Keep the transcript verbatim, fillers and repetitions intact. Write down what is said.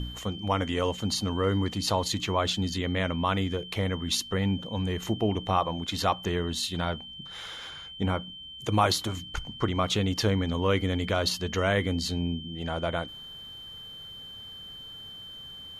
One of the elephants in the room with this whole situation is the amount of money that Canterbury spend on their football department, which is up there as, you know, you know, the most of pretty much any team in the league. And then he goes to the Dragons and, you know, they don't